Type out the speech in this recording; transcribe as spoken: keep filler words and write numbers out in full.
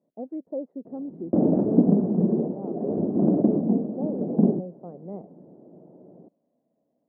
Every place we come to takes us to the love. There's no knowing what we may find next.